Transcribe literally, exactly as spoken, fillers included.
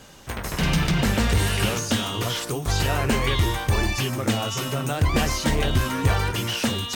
Казала, что вся рыбу пойдем разом, да на сену я пришел.